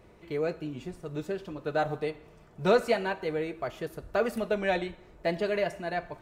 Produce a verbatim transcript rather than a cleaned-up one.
केवळ तीनशे सदुसष्ट मतदार होते. धस यांना त्यावेळी पाचशे सत्तावीस मतं मिळाली. त्यांच्याकडे असणाऱ्या